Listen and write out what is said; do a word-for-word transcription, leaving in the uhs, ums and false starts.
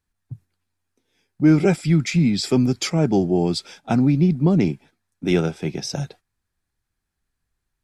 "We're refugees from the tribal wars and we need money," the other figure said.